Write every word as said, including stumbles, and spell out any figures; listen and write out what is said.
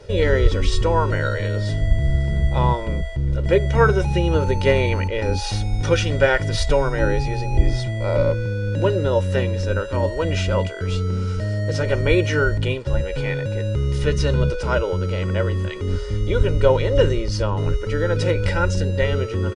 areas are storm areas. Um, a big part of the theme of the game is pushing back the storm areas using these uh, windmill things that are called wind shelters. It's like a major gameplay mechanic. It fits in with the title of the game and everything. You can go into these zones, but you're going to take constant damage in the